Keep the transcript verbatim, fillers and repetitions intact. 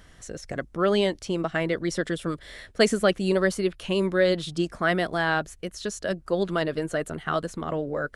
It's got a brilliant team behind it, researchers from places like the University of Cambridge, D Climate Labs. It's just a goldmine of insights on how this model works.